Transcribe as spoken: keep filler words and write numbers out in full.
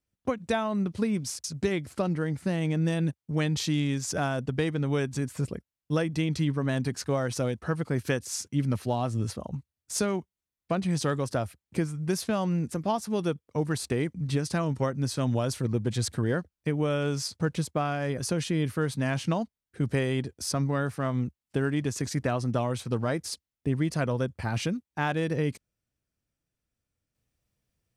put down the plebes, big thundering thing. And then when she's uh, the Babe in the Woods, it's this like light, dainty, romantic score. So it perfectly fits even the flaws of this film. So bunch of historical stuff, because this film, it's impossible to overstate just how important this film was for Lubitsch's career. It was purchased by Associated First National, who paid somewhere from thirty thousand to sixty thousand dollars for the rights. They retitled it Passion, added a